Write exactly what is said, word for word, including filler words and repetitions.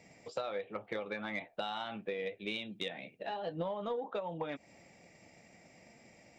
sabes, los que ordenan estantes, limpian, y, ah, no, no buscan un buen...